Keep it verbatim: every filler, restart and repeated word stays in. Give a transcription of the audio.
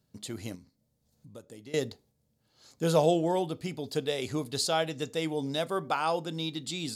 to him. But they did. There's a whole world of people today who have decided that they will never bow the knee to Jesus